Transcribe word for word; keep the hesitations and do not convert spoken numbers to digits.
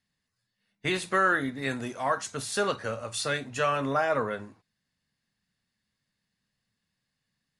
He is buried in the Archbasilica of Saint John Lateran.